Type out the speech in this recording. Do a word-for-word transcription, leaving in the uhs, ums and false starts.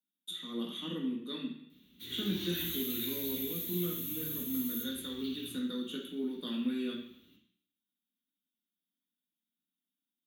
أصحى على أحر من الجمر عشان الضحك والهزار، وكنا بنهرب من المدرسة ونجيب سندوتشات فول وطعمية.